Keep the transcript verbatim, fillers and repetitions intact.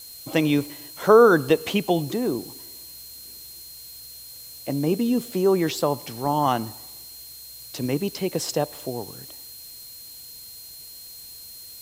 something you've heard that people do. And maybe you feel yourself drawn to maybe take a step forward.